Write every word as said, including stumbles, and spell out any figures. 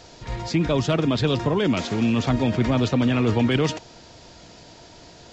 sin causar demasiados problemas. Según nos han confirmado esta mañana los bomberos,